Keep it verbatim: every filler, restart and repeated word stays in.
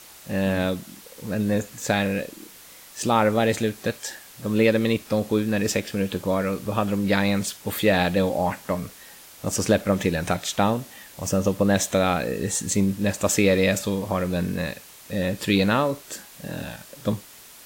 Eh, men så här slarvar i slutet. De leder med nitton sju när det är sex minuter kvar, och då hade de Giants på fjärde och arton. Och så släpper de till en touchdown. Och sen så på nästa, sin nästa serie så har de en eh, three and out. Eh, de